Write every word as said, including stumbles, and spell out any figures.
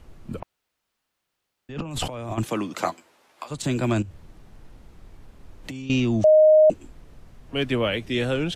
Undertrøjer og en forlud kamp. Og så tænker man, det er jo... Men det var ikke det, jeg havde ønsket.